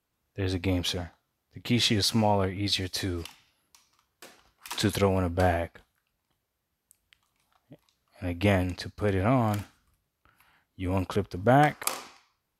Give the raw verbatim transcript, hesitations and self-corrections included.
There's a game, sir. The Kishi is smaller, easier to to throw in a bag. And again, to put it on, you unclip the back